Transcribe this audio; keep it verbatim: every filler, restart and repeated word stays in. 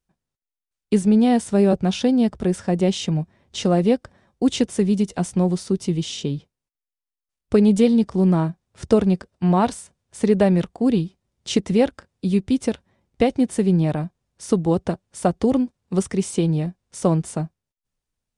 Изменяя свое отношение к происходящему, человек учится видеть основу сути вещей. Понедельник – Луна, вторник – Марс, среда – Меркурий, четверг – Юпитер, пятница – Венера, суббота – Сатурн, воскресенье – Солнце.